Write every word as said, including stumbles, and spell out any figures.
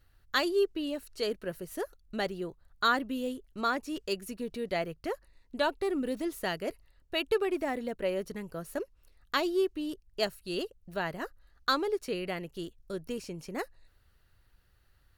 IEPF chair professor మరియు RBI మాజీ executive director doctor Mridul Sagar పెట్టుబడిదారుల ప్రయోజనం కోసం ఐఈపీఎఫ్ఏ ద్వారా అమలు చేయడానికి ఉద్దేశించిన